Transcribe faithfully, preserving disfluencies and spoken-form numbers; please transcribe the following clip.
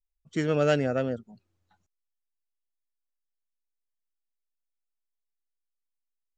चीज में मजा नहीं आता मेरे को।